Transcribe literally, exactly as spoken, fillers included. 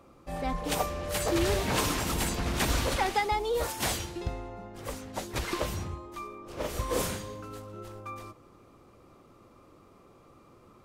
さざ波よ。